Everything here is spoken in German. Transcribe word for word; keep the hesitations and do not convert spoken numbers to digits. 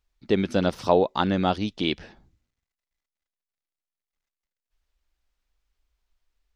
der mit seiner Frau Annemarie geb.